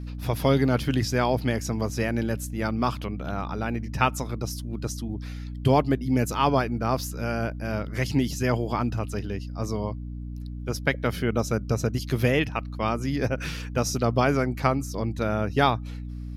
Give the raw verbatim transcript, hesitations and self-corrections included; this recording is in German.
verfolge natürlich sehr aufmerksam, was er in den letzten Jahren macht und äh, alleine die Tatsache, dass du, dass du dort mit ihm jetzt arbeiten darfst, äh, äh, rechne ich sehr hoch an tatsächlich. Also Respekt dafür, dass er, dass er dich gewählt hat quasi, äh, dass du dabei sein kannst und äh, ja,